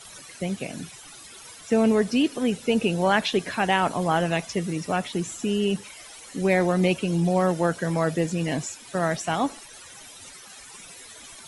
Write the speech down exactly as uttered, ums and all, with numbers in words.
thinking. So when we're deeply thinking, we'll actually cut out a lot of activities. We'll actually see where we're making more work or more busyness for ourselves.